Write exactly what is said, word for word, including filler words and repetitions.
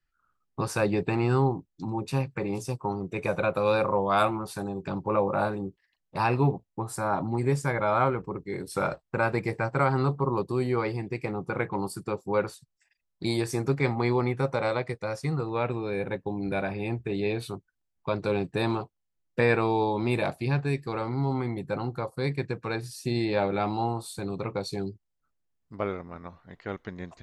O sea, yo he tenido muchas experiencias con gente que ha tratado de robarme, o sea, en el campo laboral. Y es algo, o sea, muy desagradable porque, o sea, tras de que estás trabajando por lo tuyo, hay gente que no te reconoce tu esfuerzo. Y yo siento que es muy bonita tarea la que estás haciendo, Eduardo, de recomendar a gente y eso, cuanto al tema. Pero mira, fíjate que ahora mismo me invitaron a un café. ¿Qué te parece si hablamos en otra ocasión? Vale, hermano, hay que quedar al pendiente.